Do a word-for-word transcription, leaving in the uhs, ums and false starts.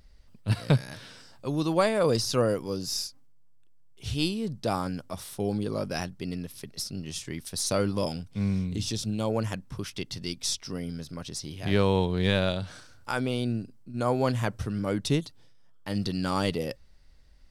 Yeah. Well, the way I always saw it was he had done a formula that had been in the fitness industry for so long. Mm. It's just no one had pushed it to the extreme as much as he had. Yo, yeah. I mean, no one had promoted and denied it